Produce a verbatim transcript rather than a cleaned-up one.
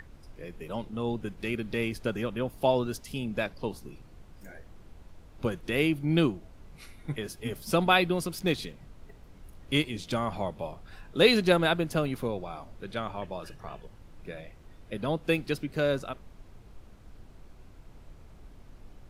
Okay, they don't know the day-to-day stuff. They don't. They don't follow this team that closely. Right. But Dave knew, is if somebody doing some snitching, it is John Harbaugh. Ladies and gentlemen, I've been telling you for a while that John Harbaugh is a problem. Okay, and don't think just because I'm